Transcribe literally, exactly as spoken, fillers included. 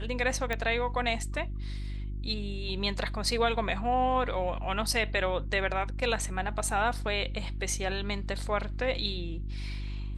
el ingreso que traigo con este y mientras consigo algo mejor o, o no sé, pero de verdad que la semana pasada fue especialmente fuerte y,